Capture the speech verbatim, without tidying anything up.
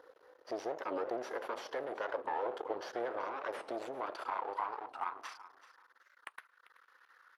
Sie sind allerdings etwas stämmiger gebaut und schwerer als die Sumatra-Orang-Utans.